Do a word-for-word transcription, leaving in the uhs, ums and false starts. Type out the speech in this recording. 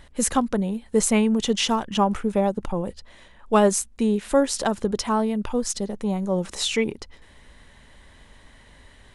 His company, the same which had shot Jean Prouvaire the poet, was the first of the battalion posted at the angle of the street.